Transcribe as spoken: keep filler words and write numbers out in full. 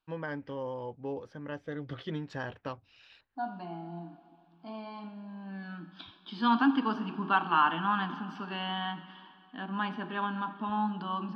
momento, boh, sembra essere un pochino incerta. Va bene. Ehm, ci sono tante cose di cui parlare, no? Nel senso che ormai se apriamo il mappamondo, mi